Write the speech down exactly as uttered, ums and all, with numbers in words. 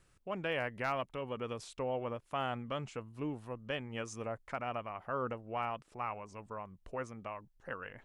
One day I galloped over to the store with a fine bunch of blue verbenias that are cut out of a herd of wild flowers over on Poison Dog Prairie.